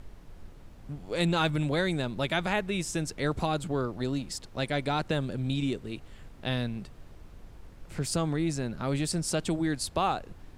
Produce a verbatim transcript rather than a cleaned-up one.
And I've been wearing them. Like, I've had these since AirPods were released. Like, I got them immediately. And for some reason, I was just in such a weird spot